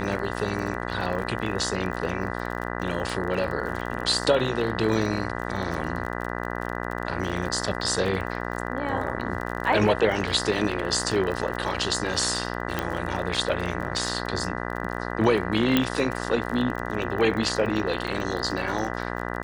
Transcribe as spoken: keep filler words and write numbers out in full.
and everything, how it could be the same thing, you know, for whatever you know, study they're doing. Um, I mean, it's tough to say. Yeah. Um, and what their understanding is, too, of, like, consciousness, you know, and how they're studying this. Because the way we think, like, we, you know, the way we study, like, animals now,